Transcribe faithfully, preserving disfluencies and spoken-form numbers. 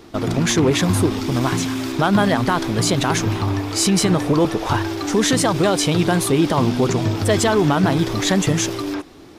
的同时维生素也不能落下。满满两大桶的现炸薯条，新鲜的胡萝卜块，厨师像不要钱一般随意倒入锅中，再加入满满一桶山泉水。